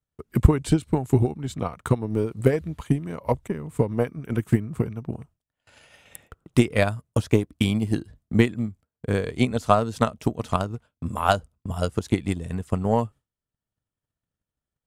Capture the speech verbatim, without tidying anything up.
på et tidspunkt forhåbentlig snart kommer med. Hvad er den primære opgave for manden eller kvinden for ændrebordet? Det er at skabe enighed mellem øh, enogtredive, snart toogtredive, meget, meget forskellige lande fra Nord